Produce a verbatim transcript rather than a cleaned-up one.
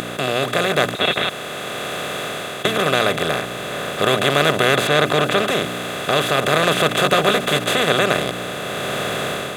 କାଲି ଡାକ୍ତର ଜଣା ଲାଗିଲା ରୋଗୀମାନେ ବେଡ୍ ସେୟାର କରୁଛନ୍ତି ଆଉ ସାଧାରଣ ସ୍ୱଚ୍ଛତା ବୋଲି କିଛି ହେଲେ ନାହିଁ।